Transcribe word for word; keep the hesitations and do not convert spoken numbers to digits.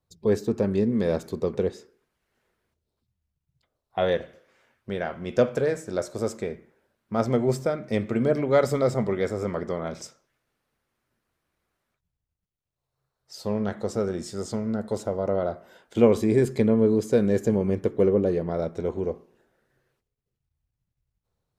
Después tú también me das tu top tres. A ver, mira, mi top tres de las cosas que más me gustan, en primer lugar son las hamburguesas de McDonald's. Son una cosa deliciosa, son una cosa bárbara. Flor, si dices que no me gusta en este momento, cuelgo la llamada, te lo juro.